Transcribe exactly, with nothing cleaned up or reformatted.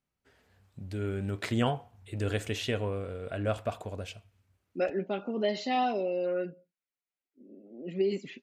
de nos clients et de réfléchir euh, à leur parcours d'achat? Bah, le parcours d'achat, euh, je vais,